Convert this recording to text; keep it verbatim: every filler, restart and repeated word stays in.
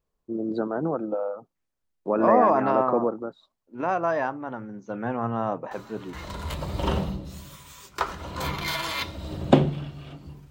من زمان ولا ولا اه يعني على انا كبر بس؟ لا لا يا عم، انا من زمان وانا بحب ال...